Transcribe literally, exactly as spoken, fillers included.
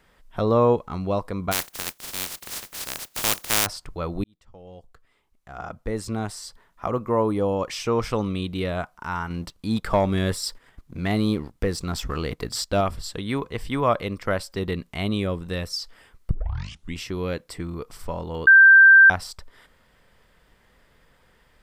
Hello and welcome back to the Keys to Success podcast, where we talk uh, business, how to grow your social media and e-commerce, many business related stuff. So you, if you are interested in any of this, be sure to follow the podcast.